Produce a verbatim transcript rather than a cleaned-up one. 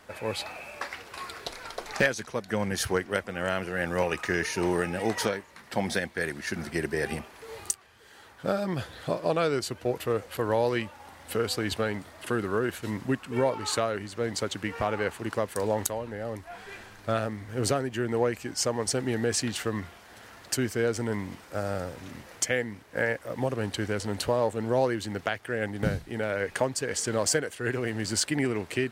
For us. How's the club gone this week, wrapping their arms around Riley Kershaw and also Tom Zampatti? We shouldn't forget about him. Um, I know the support for, for Riley, firstly, has been through the roof, and which, rightly so. He's been such a big part of our footy club for a long time now. And um, it was only during the week that someone sent me a message from two thousand ten, uh, it might have been two thousand twelve, and Riley was in the background in a in a contest, and I sent it through to him. He's a skinny little kid,